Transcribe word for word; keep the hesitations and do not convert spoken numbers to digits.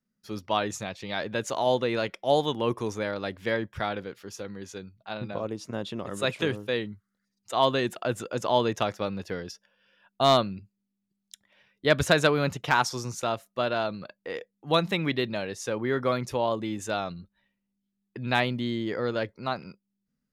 was body snatching. I, that's all they like. All the locals there are like very proud of it for some reason. I don't know. Body snatching. It's arbitrary. Like their thing. It's all they. It's, it's it's all they talked about in the tours. Um, yeah. Besides that, we went to castles and stuff. But um, it, one thing we did notice. So we were going to all these um, ninety or like not